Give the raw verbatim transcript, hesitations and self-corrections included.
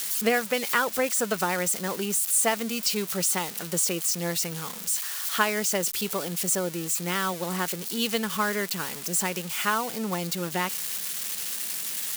There have been outbreaks of the virus in at least seventy-two percent of the state's nursing homes. Hire says people in facilities now will have an even harder time deciding how and when to evacuate.